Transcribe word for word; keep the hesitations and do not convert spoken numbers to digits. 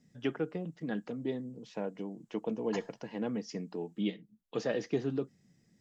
Yo creo que al final también, o sea, yo, yo cuando voy a Cartagena me siento bien. O sea, es que eso es lo